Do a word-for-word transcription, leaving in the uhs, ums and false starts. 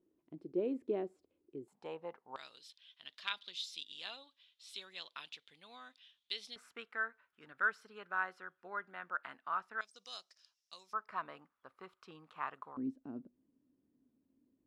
And today's guest is David Rose, an accomplished C E O, serial entrepreneur, business speaker, university advisor, board member, and author of the book, Overcoming the fifteen Categories of